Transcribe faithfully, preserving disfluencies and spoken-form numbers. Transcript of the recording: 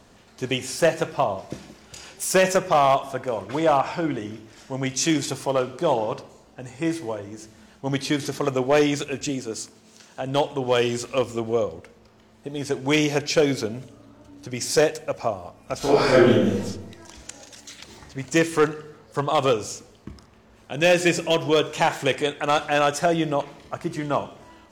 to be set apart. Set apart for God. We are holy when we choose to follow God and his ways, when we choose to follow the ways of Jesus and not the ways of the world. It means that we have chosen to be set apart. That's what holy means. To be different from others. And there's this odd word Catholic, and I, and I tell you not, I kid you not,